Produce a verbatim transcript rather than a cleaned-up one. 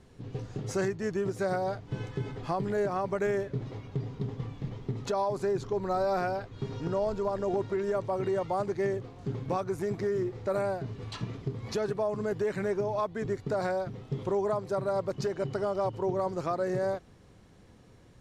शहीदी दिवस है। हमने यहाँ बड़े चाव से इसको मनाया है। नौजवानों को पीढ़ियाँ पगड़ियाँ बांध के भगत सिंह की तरह जज्बा उनमें देखने को अब भी दिखता है। प्रोग्राम चल रहा है, बच्चे गत्तका का प्रोग्राम दिखा रहे हैं।